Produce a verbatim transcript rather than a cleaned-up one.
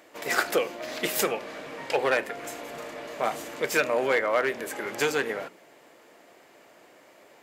っていうことをいつも怒られてます。まあうちらの覚えが悪いんですけど、徐々には